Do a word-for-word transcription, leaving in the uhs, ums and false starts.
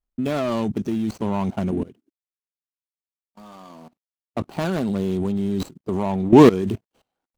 No, but they use the wrong kind of wood. Uh, apparently, when you use the wrong wood,